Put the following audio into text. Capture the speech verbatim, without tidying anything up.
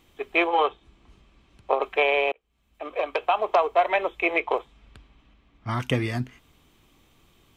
positivos porque em- empezamos a usar menos químicos. Ah, qué bien.